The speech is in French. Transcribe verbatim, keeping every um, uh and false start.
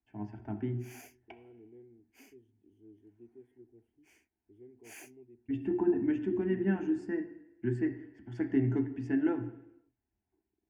sur un certain pays. Ouais, mais même, tu sais, je, je- je déteste le conflit. Et j'aime quand tout le monde est Mais je te paisible. connais, mais je te connais bien, je sais, je sais. C'est pour ça que t'as une coque peace and love.